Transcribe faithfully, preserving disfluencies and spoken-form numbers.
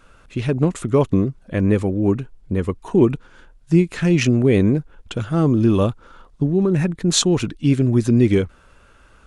He had not forgotten, and never would, never could, the occasion when, to harm Lilla, the woman had consorted even with the nigger.